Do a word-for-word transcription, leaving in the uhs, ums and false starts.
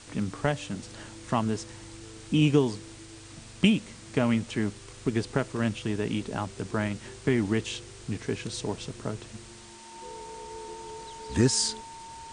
impressions from this eagle's beak going through, because preferentially they eat out the brain. Very rich, nutritious source of protein. This